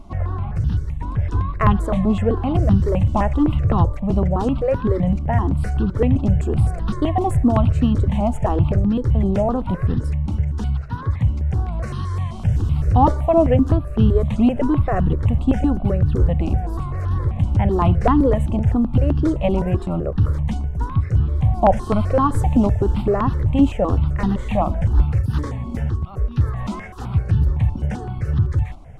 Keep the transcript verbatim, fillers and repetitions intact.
Add some visual elements like patterned top with a wide leg linen pants to bring interest. Even a small change in hairstyle can make a lot of difference. Opt for a wrinkle-free yet breathable fabric to keep you going through the day. And light bangless can completely elevate your look. Opt for a classic look with black t-shirt and a shrug.